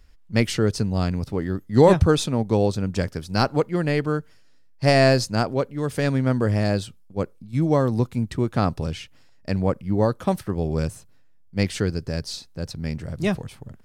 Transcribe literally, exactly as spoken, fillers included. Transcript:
make sure it's in line with what your your yeah. personal goals and objectives, not what your neighbor has, not what your family member has, what you are looking to accomplish and what you are comfortable with. Make sure that that's that's a main driving yeah. force for it.